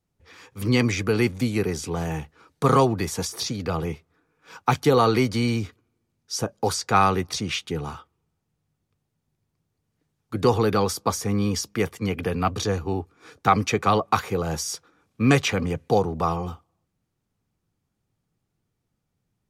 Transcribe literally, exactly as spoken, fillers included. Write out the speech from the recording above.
V němž byly víry zlé, proudy se střídaly a těla lidí se o skály tříštila. Kdo hledal spasení zpět někde na břehu, tam čekal Achilles, mečem je porubal.